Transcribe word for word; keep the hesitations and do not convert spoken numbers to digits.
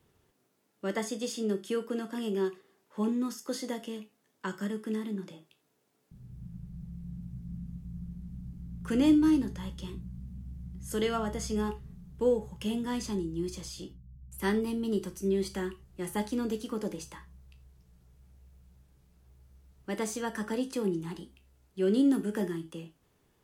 私自身の記憶の影がほんの少しだけ明るくなるので。きゅうねんまえの体験、それは私が某保険会社に入社し、さんねんめに突入した矢先の出来事でした。私は係長になり、よにんの部下がいて、